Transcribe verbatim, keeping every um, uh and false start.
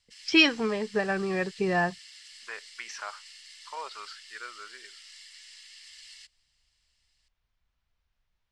Chismes de la universidad. De visajosos, ¿quieres decir?